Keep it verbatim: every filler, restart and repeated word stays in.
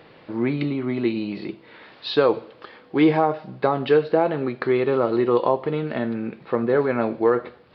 really really easy. So we have done just that, and we created a little opening, and from there we're gonna work